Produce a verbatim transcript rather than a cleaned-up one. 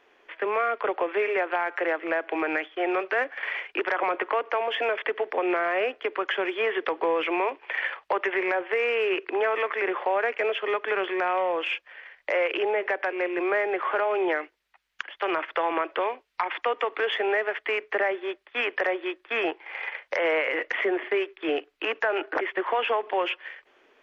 Κροκοδίλια δάκρυα βλέπουμε να χύνονται. Η πραγματικότητα όμως είναι αυτή που πονάει και που εξοργίζει τον κόσμο, ότι δηλαδή μια ολόκληρη χώρα και ένας ολόκληρος λαός ε, είναι εγκαταλελειμμένοι χρόνια στον αυτόματο. Αυτό το οποίο συνέβη, αυτή η τραγική, τραγική ε, συνθήκη, ήταν δυστυχώς, όπως